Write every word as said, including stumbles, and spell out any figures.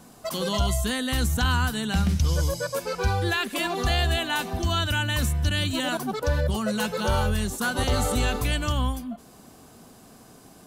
Todo se les adelantó. La gente de la cuadra La Estrella con la cabeza decía que no.